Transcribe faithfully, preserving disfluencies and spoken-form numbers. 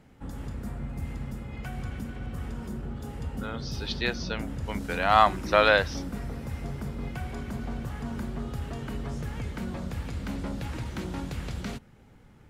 Nu să știe să-mi cumpere, am înțeles.